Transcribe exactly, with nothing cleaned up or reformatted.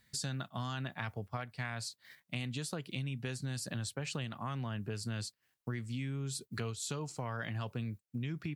Listen on Apple Podcasts. And just like any business, and especially an online business, reviews go so far in helping new people